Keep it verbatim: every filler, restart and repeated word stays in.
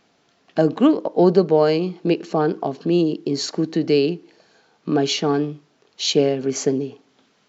a group of older boys made fun of me in school today my son shared recently